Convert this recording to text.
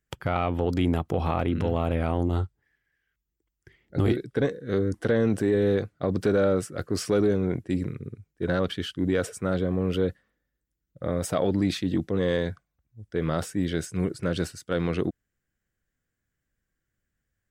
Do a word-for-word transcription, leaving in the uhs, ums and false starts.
vody na pohári hmm. bola reálna. No trend je, alebo teda ako sledujem tých, tie najlepšie štúdia sa snažia možno sa odlíšiť úplne od tej masy, že snažia sa spraviť možno